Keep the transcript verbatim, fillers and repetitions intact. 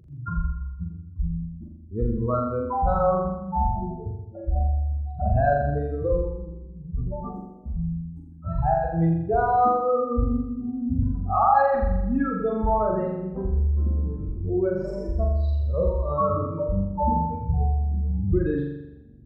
In London town, had me low, had me down. I viewed the morning with such alarm. British